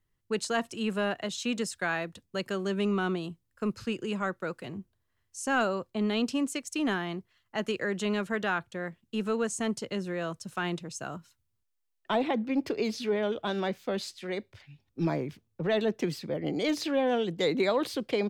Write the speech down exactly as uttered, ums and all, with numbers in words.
which left Eva, as she described, like a living mummy, completely heartbroken. So, in nineteen sixty-nine, at the urging of her doctor, Eva was sent to Israel to find herself. I had been to Israel on my first trip. My relatives were in Israel. They, they also came